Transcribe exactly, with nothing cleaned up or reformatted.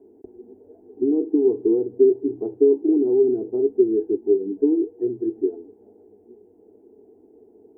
No tuvo suerte y pasó una buena parte de su juventud en prisión.